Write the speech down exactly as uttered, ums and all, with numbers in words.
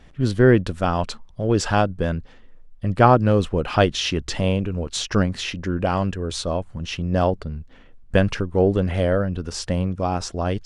He was very devout, always had been, and God knows what heights she attained and what strength she drew down to herself when she knelt and bent her golden hair into the stained glass light.